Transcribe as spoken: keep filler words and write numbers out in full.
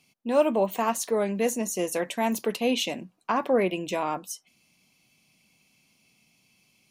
Notable fast-growing businesses are transportation, operating jobs,